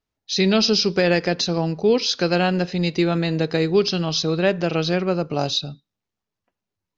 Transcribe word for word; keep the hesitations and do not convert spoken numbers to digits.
Si no se supera aquest segon curs, quedaran definitivament decaiguts en el seu dret de reserva de plaça.